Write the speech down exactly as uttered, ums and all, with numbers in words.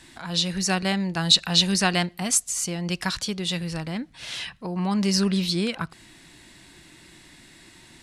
à Jérusalem, dans, à Jérusalem-Est, c'est un des quartiers de Jérusalem, au Mont des Oliviers, à